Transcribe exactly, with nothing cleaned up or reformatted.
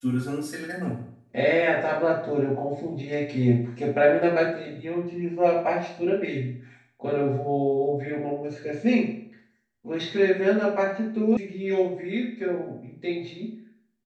Tabulaturas eu não sei ler, não. É, a tablatura, eu confundi aqui, porque para mim na bateria eu utilizo a partitura mesmo. Quando eu vou ouvir uma música assim, vou escrevendo a partitura, consegui ouvir, que eu entendi,